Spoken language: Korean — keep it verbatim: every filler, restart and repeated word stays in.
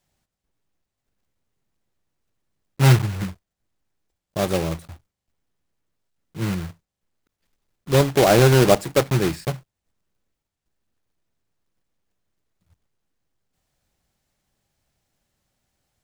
음음음. 맞아, 맞아. 음. 넌 또 알려줄 맛집 같은 데 있어?